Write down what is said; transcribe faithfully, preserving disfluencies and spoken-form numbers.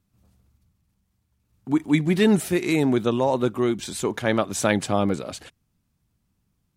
we, we, we didn't fit in with a lot of the groups that sort of came up the same time as us.